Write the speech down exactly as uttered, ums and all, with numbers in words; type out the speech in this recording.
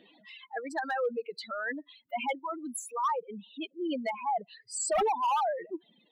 Every time I would make a turn, the headboard would slide and hit me in the head so hard.